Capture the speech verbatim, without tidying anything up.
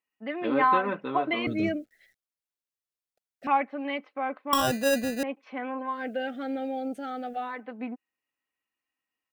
Değil mi Evet, ya? evet, evet. Nickelodeon, Cartoon Network vardı, Disney Channel vardı, Hannah Montana vardı. Bil